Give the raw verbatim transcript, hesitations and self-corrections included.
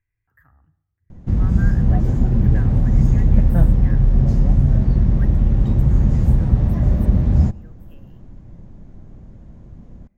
Mama, I want you to think about what is your next step. What do you need to tell yourself that it's going to be okay?